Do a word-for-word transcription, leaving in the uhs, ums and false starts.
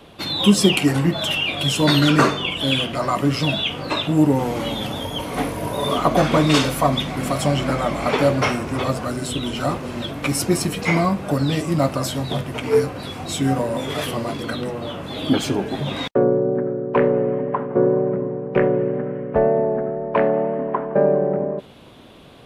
Tout ce qui est lutte qui sont menées euh, dans la région pour euh, accompagner les femmes de façon générale à terme de violences basées sur le genre, et spécifiquement qu'on ait une attention particulière sur euh, les femmes handicapées. Merci beaucoup.